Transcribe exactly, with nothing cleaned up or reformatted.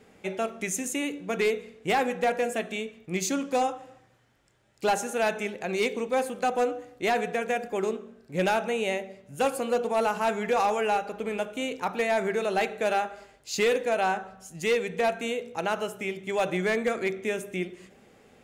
तर T C सी मध्ये या विद्यार्थ्यांसाठी निशुल्क क्लासेस राहतील आणि एक रुपया सुद्धा पण या विद्यार्थ्यांकडून घेणार नाही आहे। जर समजा तुम्हाला हा व्हिडिओ आवडला तर तुम्ही नक्की आपल्या या व्हिडिओला लाईक करा, शेअर करा। जे विद्यार्थी अनाथ असतील किंवा दिव्यांग व्यक्ती असतील